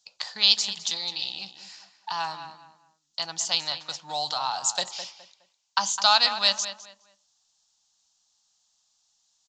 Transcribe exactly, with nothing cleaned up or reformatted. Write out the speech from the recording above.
creative journey, um, and I'm saying that with rolled R's, but I started with